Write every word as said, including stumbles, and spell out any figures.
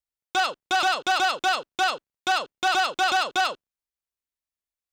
Go, go, go, go, go, go, go, go, go, go, go.